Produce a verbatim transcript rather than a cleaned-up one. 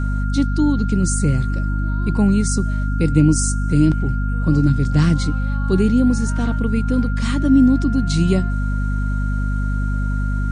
de tudo que nos cerca. E com isso, perdemos tempo, quando na verdade poderíamos estar aproveitando cada minuto do dia